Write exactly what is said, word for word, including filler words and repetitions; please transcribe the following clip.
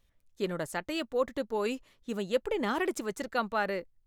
என்னோட சட்டைய போட்டுட்டு போய் இவன் எப்படி நாரடிச்சு வச்சிருக்கான் பாரு.